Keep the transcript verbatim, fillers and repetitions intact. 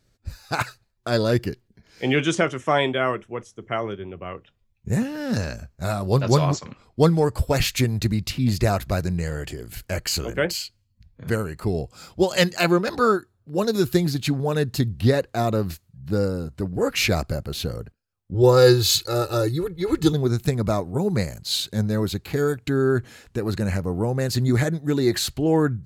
I like it. And you'll just have to find out what's the Paladin about. Yeah. Uh, one, That's one, awesome. One more question to be teased out by the narrative. Excellent. Okay. Very cool. Well, and I remember one of the things that you wanted to get out of the the workshop episode was uh, uh, you were you were dealing with a thing about romance, and there was a character that was going to have a romance, and you hadn't really explored